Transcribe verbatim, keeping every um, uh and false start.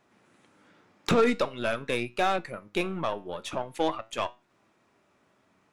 推動兩地加強經貿和創科合作